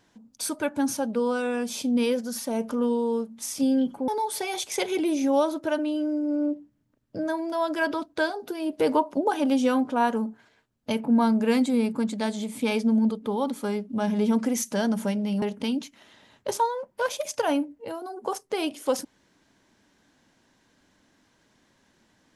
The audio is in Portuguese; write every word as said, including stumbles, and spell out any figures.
super pensador chinês do século cinco. Eu não sei, acho que ser religioso para mim não, não agradou tanto e pegou uma religião, claro, é com uma grande quantidade de fiéis no mundo todo, foi uma religião cristã, não foi nenhuma vertente. Eu só não, eu achei estranho. Eu não gostei que fosse